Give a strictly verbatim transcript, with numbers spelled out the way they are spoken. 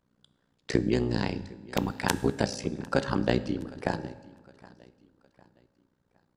ถึงยังไงกรรมการผู้ตัดสินก็ทำได้ดีเหมือนกัน